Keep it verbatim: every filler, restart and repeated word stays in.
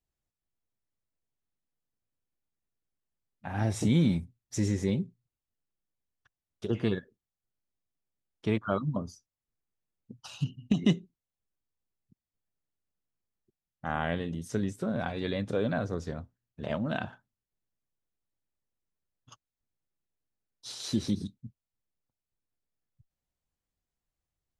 Ah, sí, sí, sí, sí. Quiero que, quiero que hagamos. Hágale, listo, listo. Ah, yo le entro de una, socio. Le una.